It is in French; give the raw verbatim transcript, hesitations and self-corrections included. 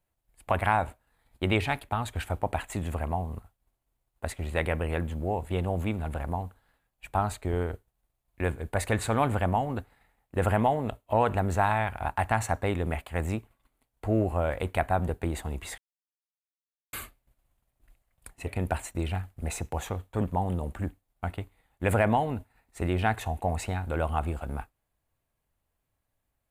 C'est pas grave. Il y a des gens qui pensent que je ne fais pas partie du vrai monde. Parce que je dis à Gabriel Dubois, viens donc vivre dans le vrai monde. Je pense que, le, parce que selon le vrai monde, le vrai monde a de la misère, attend sa paye le mercredi pour euh, être capable de payer son épicerie. C'est qu'une partie des gens, mais c'est pas ça, tout le monde non plus. Okay? Le vrai monde, c'est les gens qui sont conscients de leur environnement.